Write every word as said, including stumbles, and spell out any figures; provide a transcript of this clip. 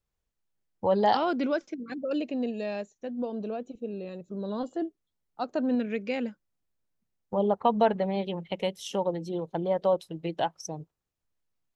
ولا؟ اه دلوقتي انا عايزه اقول لك ان الستات بقوا دلوقتي في ال- يعني في المناصب اكتر من الرجاله. ولا كبر دماغي من حكاية الشغل دي وخليها تقعد في البيت احسن.